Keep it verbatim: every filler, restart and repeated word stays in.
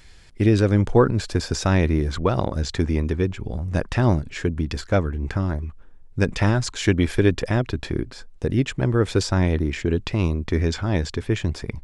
It is of importance to society as well as to the individual that talent should be discovered in time, that tasks should be fitted to aptitudes that each member of society should attain to his highest efficiency.